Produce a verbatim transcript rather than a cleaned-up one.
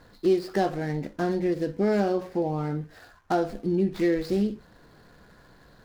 is governed under the Borough form of New Jersey.